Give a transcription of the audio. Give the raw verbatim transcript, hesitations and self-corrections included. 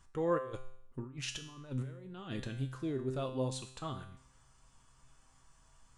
Doria reached him on that very night, and he cleared without loss of time.